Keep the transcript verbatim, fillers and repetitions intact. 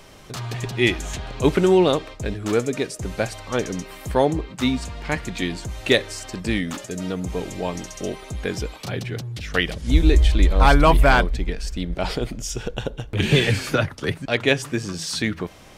is open them all up, and whoever gets the best item from these packages gets to do the number one Orc Desert Hydra trade up. You literally asked I love me that. how to get Steam balance. Exactly. I guess this is super